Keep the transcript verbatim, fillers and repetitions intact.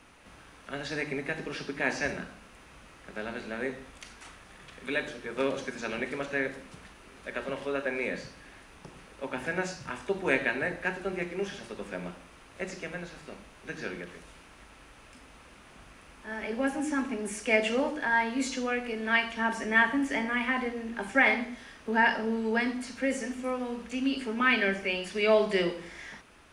αν σε διακινεί κάτι προσωπικά εσένα. Καταλάβες, δηλαδή, βλέπεις ότι εδώ στη Θεσσαλονίκη είμαστε εκατόν ογδόντα ταινίες. Ο καθένας αυτό που έκανε, κάτι τον διακινούσε σε αυτό το θέμα. Έτσι και εμένα σε αυτό. Δεν ξέρω γιατί. Uh, it wasn't something scheduled. I used to work in nightclubs in Athens, and I had an, a friend who, ha who went to prison for, for minor things. We all do.